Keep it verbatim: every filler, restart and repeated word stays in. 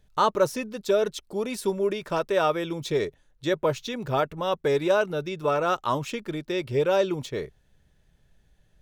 આ પ્રસિદ્ધ ચર્ચ કુરિસુમુડી ખાતે આવેલું છે, જે પશ્ચિમ ઘાટમાં પેરિયાર નદી દ્વારા આંશિક રીતે ઘેરાયેલું છે.